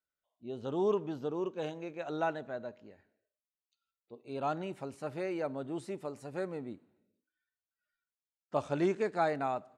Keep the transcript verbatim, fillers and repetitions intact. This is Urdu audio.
یہ ضرور بالضرور کہیں گے کہ اللہ نے پیدا کیا ہے۔ تو ایرانی فلسفے یا مجوسی فلسفے میں بھی تخلیق کائنات